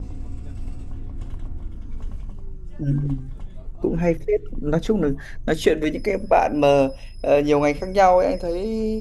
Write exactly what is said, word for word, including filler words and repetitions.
Ừ. Cũng hay phết, nói chung là nói chuyện với những cái bạn mà ờ, nhiều ngành khác nhau ấy anh thấy